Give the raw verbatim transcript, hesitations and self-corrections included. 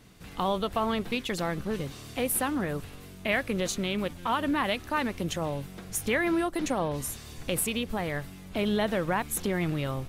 All of the following features are included: a sunroof, air conditioning with automatic climate control, steering wheel controls, a C D player, a leather-wrapped steering wheel,